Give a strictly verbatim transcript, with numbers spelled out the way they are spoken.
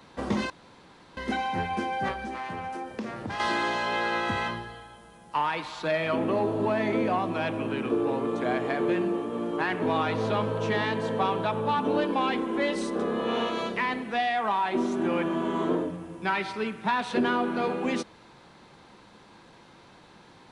I sailed away on that little boat to heaven, and by some chance found a bottle in my fist, and there I stood, nicely passing out the whiskey.